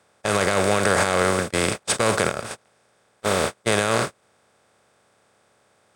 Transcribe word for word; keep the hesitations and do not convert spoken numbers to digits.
and like I wonder how it would be spoken of. Uh, you know?